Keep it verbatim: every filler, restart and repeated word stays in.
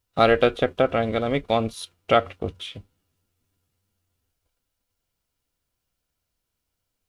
আর এটা হচ্ছে একটা ট্রায়াঙ্গেল আমি কনস্ট্রাক্ট করছি।